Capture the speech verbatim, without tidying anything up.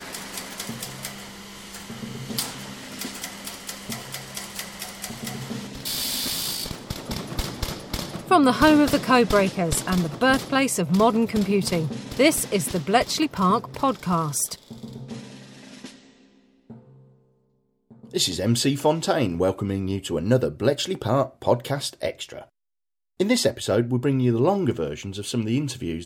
From the home of the Codebreakers and the birthplace of modern computing, this is the Bletchley Park Podcast. This is M C Fontaine welcoming you to another Bletchley Park Podcast Extra. In this episode, we'll bring you the longer versions of some of the interviews